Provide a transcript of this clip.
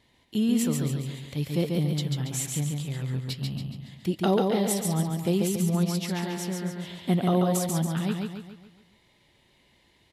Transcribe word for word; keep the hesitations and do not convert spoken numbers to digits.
Easily, they fit into my skincare routine. The O S one Face Moisturizer and O S one Eye